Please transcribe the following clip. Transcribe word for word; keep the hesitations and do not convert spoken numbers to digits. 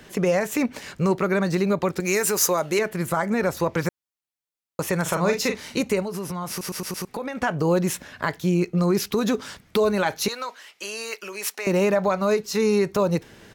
S B S, no programa de língua portuguesa. Eu sou a Beatriz Wagner, a sua apresentadora você nessa noite. noite e temos os nossos comentadores aqui no estúdio, Tony Latino e Luiz Pereira. Boa noite, Tony.